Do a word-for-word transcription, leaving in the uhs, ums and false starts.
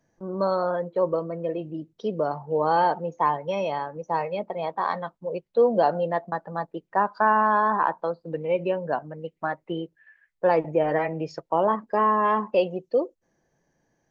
Mencoba menyelidiki bahwa misalnya ya, misalnya ternyata anakmu itu nggak minat matematika kah? Atau sebenarnya dia nggak menikmati pelajaran di sekolah kah? Kayak gitu?